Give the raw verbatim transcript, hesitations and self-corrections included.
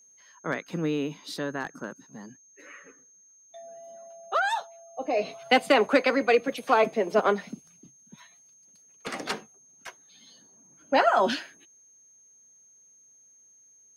All right, can we show that clip, Ben? Oh! Okay, that's them. Quick, everybody put your flag pins on. Well.